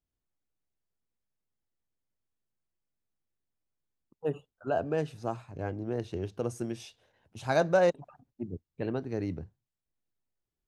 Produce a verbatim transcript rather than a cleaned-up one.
ماشي، لا ماشي صح يعني، ماشي قشطة، بس مش مش حاجات بقى غريبة. كلمات غريبة.